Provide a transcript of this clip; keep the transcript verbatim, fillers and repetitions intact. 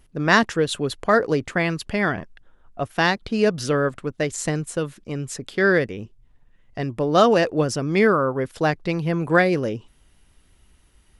The mattress was partly transparent, a fact he observed with a sense of insecurity, and below it was a mirror reflecting him grayly.